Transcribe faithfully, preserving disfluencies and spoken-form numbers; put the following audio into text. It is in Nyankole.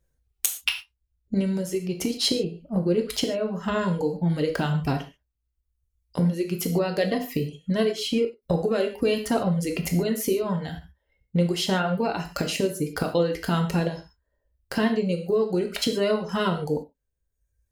Ni muzigiti ki ogurikukirayo obuhango omuri Kampala? Omuzigiti gwa Gaddafi narishi ogu barikweta omuzigiti gw'ensi yoona nigushangwa aha kashozi ka Old Kampala kandi nigwo gurikukizayo obuhango.